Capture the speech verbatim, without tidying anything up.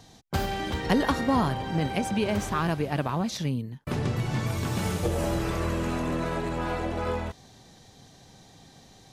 الأخبار من إس بي إس عربي أربعة وعشرين.